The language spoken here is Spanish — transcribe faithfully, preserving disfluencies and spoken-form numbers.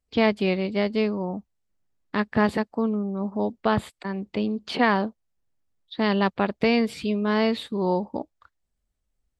que ayer ella llegó a casa con un ojo bastante hinchado, o sea, la parte de encima de su ojo